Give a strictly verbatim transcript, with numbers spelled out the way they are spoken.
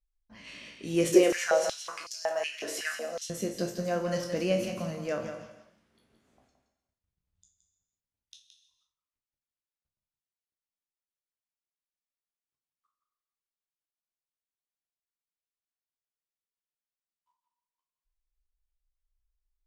y estoy empezando a hacer un poquito de meditación. No sé si tú has tenido alguna experiencia con el yoga.